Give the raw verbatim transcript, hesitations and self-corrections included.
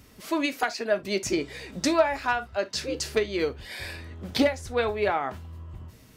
Funmi Fashion and Beauty, do I have a treat for you? Guess where we are?